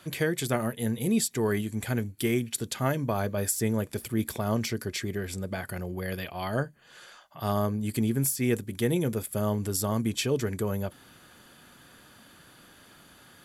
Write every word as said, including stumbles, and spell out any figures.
Characters that aren't in any story, you can kind of gauge the time by by seeing like the three clown trick-or-treaters in the background of where they are. Um, you can even see at the beginning of the film the zombie children going up.